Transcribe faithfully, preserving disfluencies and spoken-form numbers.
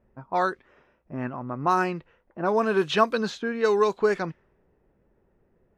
my heart and on my mind. And I wanted to jump in the studio real quick. I'm